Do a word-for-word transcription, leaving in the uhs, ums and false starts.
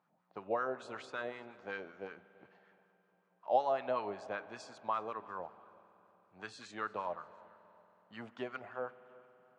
the words they're saying, the, the, all I know is that this is my little girl. This is your daughter. You've given her